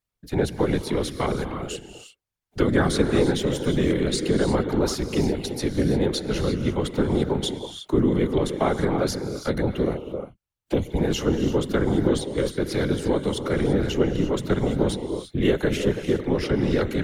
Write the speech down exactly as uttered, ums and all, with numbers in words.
Jungtinės policijos padalinius. Daugiausia dėmesio studijoje skiriama klasikinėms civilinėms žvalgybos tarnyboms, kurių veiklos pagrindas agentūra. Techninės žvalgybos tarnybos ir specializuotos karinės žvalgybos tarnybos lieka šiek tiek nuošalyje kaip